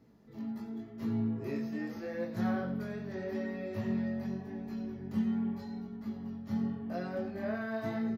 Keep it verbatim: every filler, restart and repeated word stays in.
This isn't happening. I'm not